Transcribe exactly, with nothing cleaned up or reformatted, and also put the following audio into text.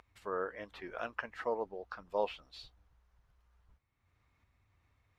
her into uncontrollable convulsions.